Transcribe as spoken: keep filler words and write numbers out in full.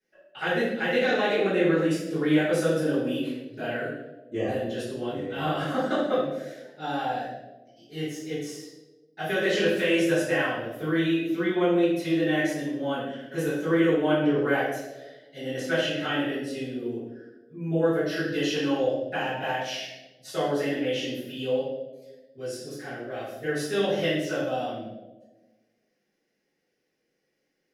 I think I think I like it when they release three episodes in a week better Yeah. than just one. Yeah, yeah. Um, uh, it's it's I feel like they should have phased us down, like three three one week, two the next, and one 'cause the three to one direct, and then especially kind of into more of a traditional Bad Batch Star Wars animation feel was was kinda rough. There were still hints of, um